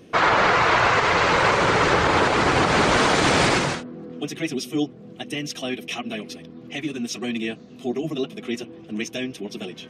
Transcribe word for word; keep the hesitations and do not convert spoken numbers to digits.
Once the crater was full, a dense cloud of carbon dioxide, heavier than the surrounding air, poured over the lip of the crater and raced down towards the village.